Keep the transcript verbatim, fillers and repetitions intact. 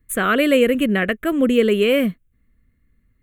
சாலையில இறங்கி நடக்க முடியலையே.